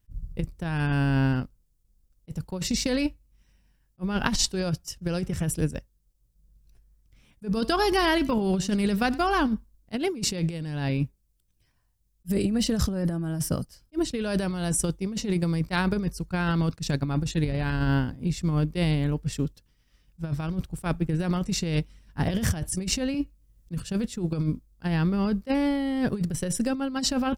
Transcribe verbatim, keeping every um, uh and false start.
את, ה... את הקושי שלי, הוא אמר, אה, שטויות, ולא התייחס לזה. ובאותו רגע היה לי ברור שאני לבד בעולם. אין לי מי שיגן עליי. ואמא שלך לא ידעה מה לעשות? אמא שלי לא ידעה מה לעשות. אמא שלי גם הייתה במצוקה מאוד קשה. גם אבא שלי היה איש מאוד אה, לא פשוט. ועברנו תקופה. בגלל זה אמרתי שהערך העצמי שלי, אני חושבת שהוא גם היה מאוד, אה, הוא התבסס גם על מה שעברתי